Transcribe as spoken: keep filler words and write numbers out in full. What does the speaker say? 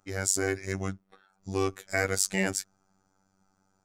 has said it would look at askance.